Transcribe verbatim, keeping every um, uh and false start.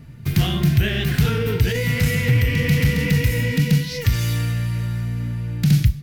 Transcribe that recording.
Van weg geweest.